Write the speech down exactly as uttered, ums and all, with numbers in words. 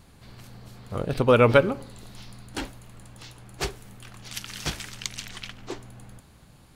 A ver, ¿esto podría romperlo?